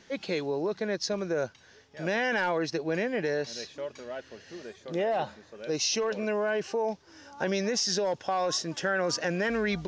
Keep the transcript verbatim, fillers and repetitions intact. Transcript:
Okay, well, looking at some of the yeah. man hours that went into this. And they shortened the rifle too. They shortened yeah, the so they shortened the rifle. I mean, this is all polished internals and then re